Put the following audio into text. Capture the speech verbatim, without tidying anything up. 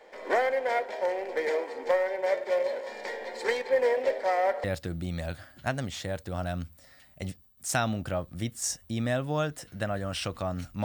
Sértőbb e-mail. Hát nem is sértő, hanem egy számunkra vicc e-mail volt, de nagyon sokan